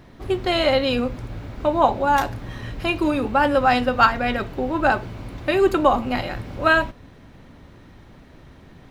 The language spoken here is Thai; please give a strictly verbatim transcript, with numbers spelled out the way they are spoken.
พี่เต้ดิเขาบอกว่าให้กูอยู่บ้านสบายสบายไปแต่กูก็แบบเฮ้ยกูจะบอกไงอะว่า